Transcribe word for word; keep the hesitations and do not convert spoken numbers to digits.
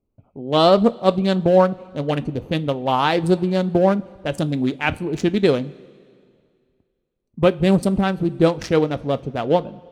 love of the unborn and wanting to defend the lives of the unborn. That's something we absolutely should be doing. But then sometimes we don't show enough love to that woman.